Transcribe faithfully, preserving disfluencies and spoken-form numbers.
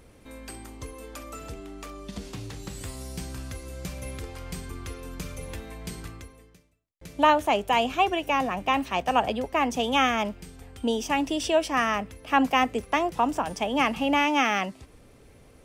เราใส่ใจให้บริการหลังการขายตลอดอายุการใช้งานมีช่างที่เชี่ยวชาญทำการติดตั้งพร้อมสอนใช้งานให้หน้างาน